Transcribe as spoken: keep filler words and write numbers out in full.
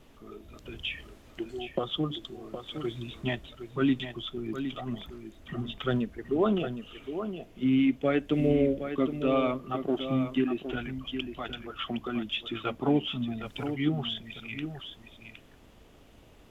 задача посольства разъяснять политику своей страны в стране пребывания. И поэтому, когда на прошлой неделе стали поступать в большом количестве запросов на интервью в связи